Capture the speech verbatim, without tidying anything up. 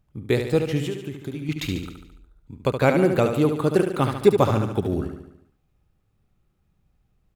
بہتر چھ ز تُہۍ کٔرِو یہ ٹھیک۔ بہٕ کرٕ نہٕ غلطیو خٲطرٕ کانٛہہ تہ بہانہٕ قبول۔